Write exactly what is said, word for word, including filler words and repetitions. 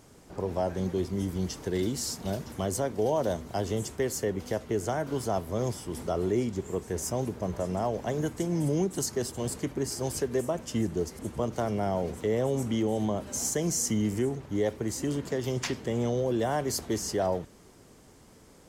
aprovada em dois mil e vinte e três, né? Mas agora a gente percebe que, apesar dos avanços da Lei de Proteção do Pantanal, ainda tem muitas questões que precisam ser debatidas. O Pantanal é um bioma sensível e é preciso que a gente tenha um olhar especial.